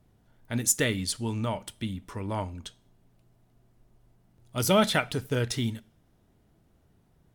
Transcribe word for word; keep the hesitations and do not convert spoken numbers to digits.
and its days will not be prolonged. Isaiah chapter thirteen.